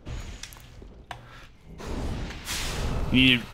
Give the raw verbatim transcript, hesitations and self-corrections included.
You need